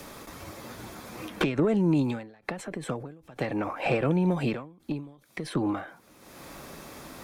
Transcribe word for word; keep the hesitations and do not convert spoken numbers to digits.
Quedó el niño en la casa de su abuelo paterno, Jerónimo Girón y Moctezuma.